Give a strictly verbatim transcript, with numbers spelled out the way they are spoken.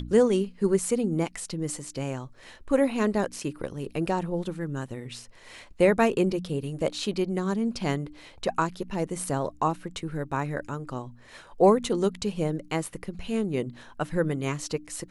Lily, who was sitting next to Missus Dale, put her hand out secretly and got hold of her mother's, thereby indicating that she did not intend to occupy the cell offered to her by her uncle, or to look to him as the companion of her monastic